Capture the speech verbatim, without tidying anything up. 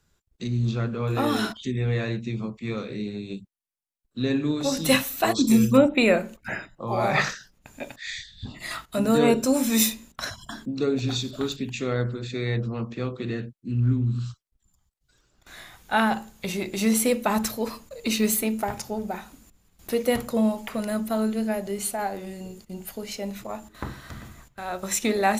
Et j'adore les Oh, télé-réalités vampires et les loups oh, t'es aussi, fan parce de que, vampires. ouais. Oh, on aurait Donc, tout vu. donc, je suppose que tu aurais préféré être vampire que d'être une louve. Ah, je, je sais pas trop. Je sais pas trop. Bah, peut-être qu'on qu'on en parlera de ça une, une prochaine fois. Ah, parce que là,